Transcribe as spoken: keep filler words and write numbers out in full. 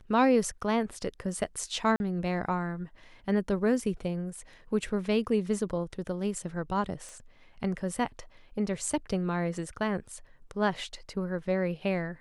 Marius glanced at Cosette's charming bare arm, and at the rosy things which were vaguely visible through the lace of her bodice, and Cosette, intercepting Marius's glance, blushed to her very hair.